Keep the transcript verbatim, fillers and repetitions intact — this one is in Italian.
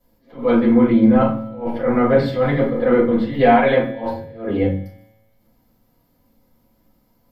Valdemolina offre una versione che potrebbe conciliare le opposte teorie.